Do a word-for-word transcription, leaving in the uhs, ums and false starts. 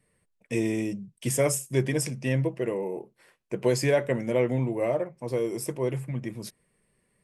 Eh, quizás detienes el tiempo, pero te puedes ir a caminar a algún lugar. O sea, este poder es multifuncional.